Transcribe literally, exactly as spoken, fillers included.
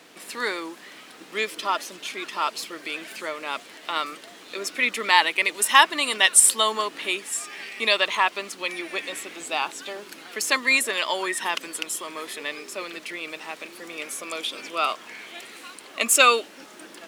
through, rooftops and treetops were being thrown up. Um, it was pretty dramatic, and it was happening in that slow-mo pace, you know, that happens when you witness a disaster. For some reason, it always happens in slow motion, and so in the dream, it happened for me in slow motion as well. And so,